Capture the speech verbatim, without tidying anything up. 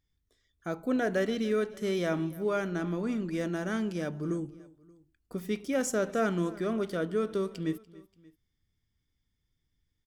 Hakuna dalili yote ya mvua na mawingu yana rangi ya bluu. Kufikia saa tano kiwango cha joto kimefikia